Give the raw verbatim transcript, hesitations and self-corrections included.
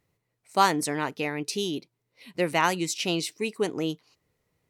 Funds are not guaranteed. Their values change frequently,